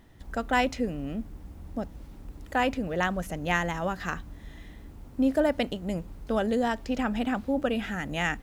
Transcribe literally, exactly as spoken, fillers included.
ก็ใกล้ถึงหมดใกล้ถึงเวลาหมดสัญญาแล้วอะค่ะนี่ก็เลยเป็นอีกหนึ่งตัวเลือกที่ทำให้ทางผู้บริหารเนี่ย